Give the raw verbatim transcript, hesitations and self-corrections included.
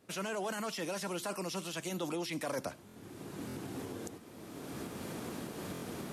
Sonero, buenas noches. Gracias por estar con nosotros aquí en W Sin Carreta.